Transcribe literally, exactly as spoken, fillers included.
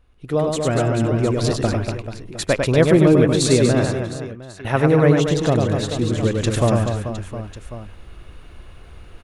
He glanced round on the opposite bank, expecting every moment to see a man, and having arranged his gun rest, he was ready to fire.